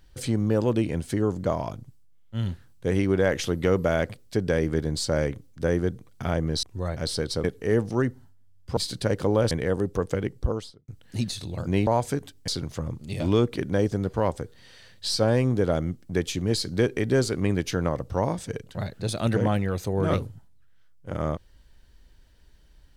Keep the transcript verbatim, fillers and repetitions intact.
humility and fear of God, mm. that he would actually go back to David and say, David, I miss. Right. I said so. That every to take a lesson, every prophetic person needs to learn. Need prophet listen from. Yeah. Look at Nathan the prophet. Saying that I'm that you miss it, it doesn't mean that you're not a prophet. Right. It doesn't undermine okay? your authority. No. Uh,